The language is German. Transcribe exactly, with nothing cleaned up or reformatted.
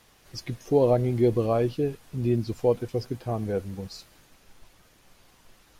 Es gibt vorrangige Bereiche, in denen sofort etwas getan werden muss.